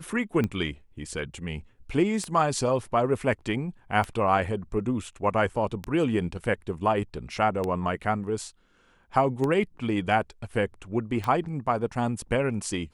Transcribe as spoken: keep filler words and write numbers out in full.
frequently, he said to me, pleased myself by reflecting, after I had produced what I thought a brilliant effect of light and shadow on my canvas, how greatly that effect would be heightened by the transparency